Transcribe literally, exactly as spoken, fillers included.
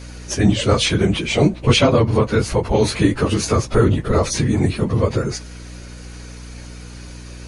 niż lat siedemdziesiąt, posiada obywatelstwo polskie i korzysta z pełni praw cywilnych i obywatelskich.